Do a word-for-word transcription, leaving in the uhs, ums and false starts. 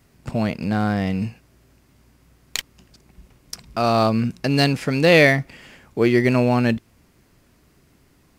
point nine. Um, and then from there, what you're going to want to